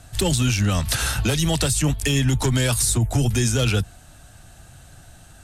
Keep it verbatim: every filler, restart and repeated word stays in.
quatorze juin. L'alimentation et le commerce au cours des âges à